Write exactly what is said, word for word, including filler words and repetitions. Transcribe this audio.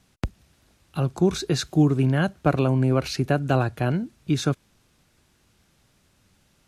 El curs és coordinat per la Universitat d'Alacant i s'ofereix